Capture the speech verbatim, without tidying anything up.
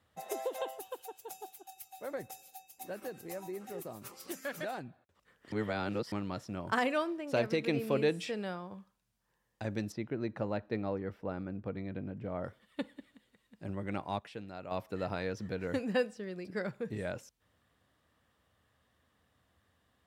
Perfect. That's it. We have the intro song. Done. We're Vandos. One must know. I don't think so. I've taken footage. Needs to know. I've been secretly collecting all your phlegm and putting it in a jar. And we're going to auction that off to the highest bidder. That's really gross. Yes.